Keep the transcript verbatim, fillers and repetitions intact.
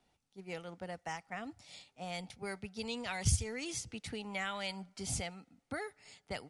give you a little bit of background. And we're beginning our series between now and December that